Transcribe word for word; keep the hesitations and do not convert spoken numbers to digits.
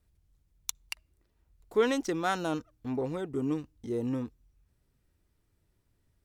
Kor ne ntsɛm anan, mbɔho eduonu yɛ enum.